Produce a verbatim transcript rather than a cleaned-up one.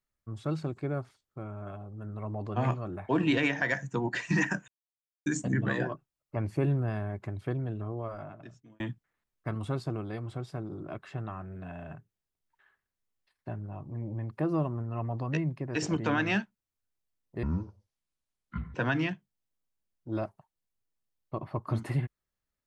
مسلسل كده في من رمضانين اه ولا قول لي حاجة. اي حاجه حتى ابوك كده. اللي تسلم يعني. هو كان فيلم كان فيلم اللي هو اسمه ايه؟ كان مسلسل ولا ايه، مسلسل اكشن عن، استنى، من من كذا، من رمضانين كده اسمه تقريبا. تمانية. إيه؟ تمانية. لا، ف- فكرتني